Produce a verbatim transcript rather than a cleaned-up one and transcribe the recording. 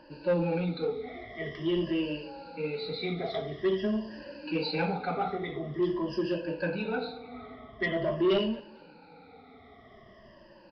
En todo momento el cliente eh, se sienta satisfecho, que seamos capaces de cumplir con sus expectativas, pero también